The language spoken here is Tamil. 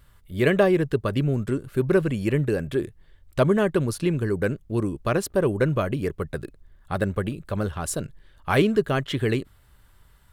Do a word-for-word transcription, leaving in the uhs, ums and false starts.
இரண்டாயிரத்து பதிமூன்று ஃபிப்ரவரி இரண்டு அன்று தமிழ்நாட்டு முஸ்லிம்களுடன் ஒரு பரஸ்பர உடன்பாடு ஏற்பட்டது, அதன்படி கமல்ஹாசன் ஐந்து காட்சிகளை